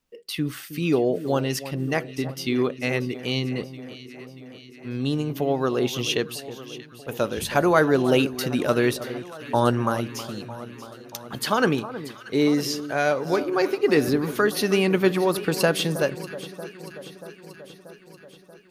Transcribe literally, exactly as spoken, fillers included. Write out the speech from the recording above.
to feel one is connected to and in meaningful relationships with others? How do I relate to the others on my team? Autonomy is uh, what you might think it is. It refers to the individual's perceptions that